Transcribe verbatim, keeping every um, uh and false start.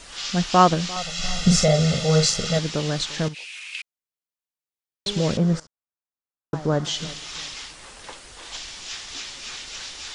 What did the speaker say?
My father, he said in a voice that nevertheless trembled, was more innocent than bloodshed.